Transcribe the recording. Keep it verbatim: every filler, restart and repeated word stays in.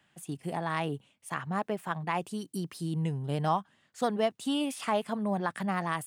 ภาษีคืออะไรสามารถไปฟังได้ที่ อี พี หนึ่งเลยเนาะส่วนเว็บที่ใช้คำนวณลัคนารา